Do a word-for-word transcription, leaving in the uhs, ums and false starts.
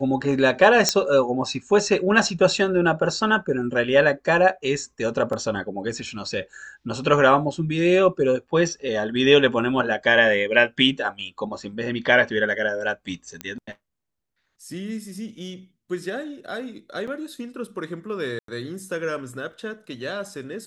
como que la cara es uh, como si fuese una situación de una persona, pero en realidad la cara es de otra persona, como que sé yo, no sé. Nosotros grabamos un video, pero después eh, al video le ponemos la cara de Brad Pitt a mí, como si en vez de mi cara estuviera la cara de Brad Pitt, ¿se entiende? Sí, sí, sí. Y pues ya hay, hay, hay varios filtros, por ejemplo, de, de Instagram, Snapchat, que ya hacen eso.